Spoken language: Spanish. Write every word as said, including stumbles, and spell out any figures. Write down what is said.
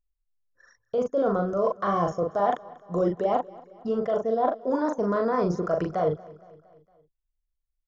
Este lo mandó a azotar, golpear y encarcelar una semana en su capital.